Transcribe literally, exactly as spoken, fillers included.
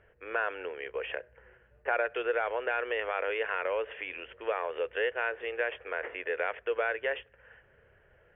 ممنوع می باشد. تردد روان در محورهای هراز، فیروزکوه و آزادراه قزوین دشت مسیر رفت و برگشت